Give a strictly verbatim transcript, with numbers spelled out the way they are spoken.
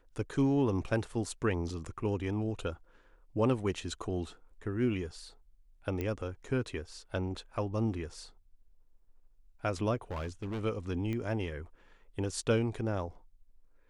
the cool and plentiful springs of the Claudian water, one of which is called Caeruleus, and the other Curtius and Albundius, as likewise the river of the New Anio, in a stone canal,